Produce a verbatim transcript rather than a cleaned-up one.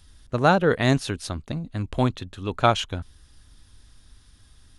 The latter answered something and pointed to Lukashka.